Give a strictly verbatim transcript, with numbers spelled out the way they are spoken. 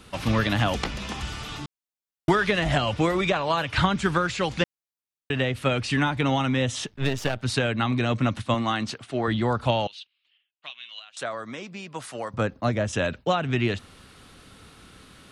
and we're going to help. We're going to help. We're, we got a lot of controversial things today, folks. You're not going to want to miss this episode, and I'm going to open up the phone lines for your calls probably in the last hour, maybe before, but like I said, a lot of videos.